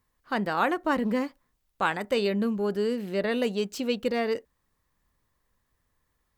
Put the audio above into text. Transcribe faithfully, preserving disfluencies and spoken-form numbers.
அந்த ஆள பாருங்க, பணத்தை எண்ணும்போது விரல்ல எச்சி வைக்கிறாரு.